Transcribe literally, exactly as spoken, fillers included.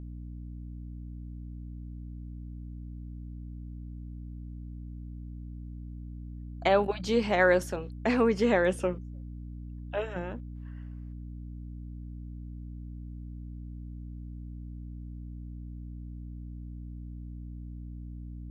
É o Woody Harrelson. É o Woody Harrelson. Aham.